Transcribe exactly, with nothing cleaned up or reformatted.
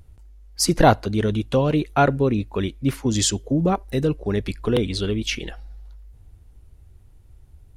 Si tratta di roditori arboricoli diffusi su Cuba ed alcune piccole isole vicine.